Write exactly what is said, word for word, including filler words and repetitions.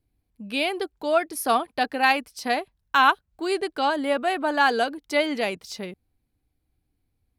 गेन्द कोर्टसँ टकराइत छै आ कूदि कऽ लेबय बला लग चलि जाइत छै।